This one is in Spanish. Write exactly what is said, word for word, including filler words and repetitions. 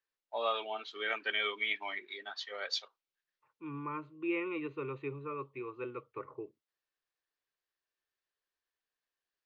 all at once hubieran tenido un hijo y, y nació eso. Más bien ellos son los hijos adoptivos del Doctor Who.